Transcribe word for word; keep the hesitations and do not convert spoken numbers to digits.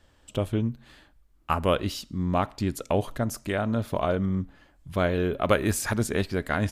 Staffeln. Aber ich mag die jetzt auch ganz gerne, vor allem, weil, aber es hat es ehrlich gesagt gar nicht